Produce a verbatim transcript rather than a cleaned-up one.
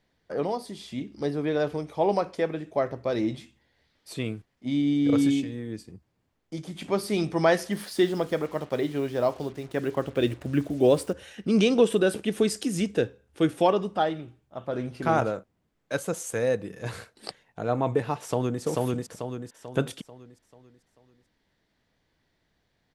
Eu não assisti, mas eu vi a galera falando que rola uma quebra de quarta parede. Sim, eu E, assisti, sim. e que, tipo assim, por mais que seja uma quebra de quarta parede, no geral, quando tem quebra de quarta parede, o público gosta. Ninguém gostou dessa porque foi esquisita. Foi fora do timing, aparentemente. Cara, essa série, ela é uma aberração do início ao fim. Tanto que